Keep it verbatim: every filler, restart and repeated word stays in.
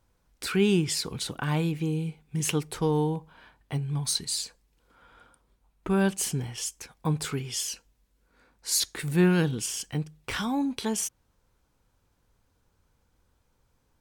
Trees, also ivy, mistletoe and mosses. Birds nest on trees. Squirrels and countless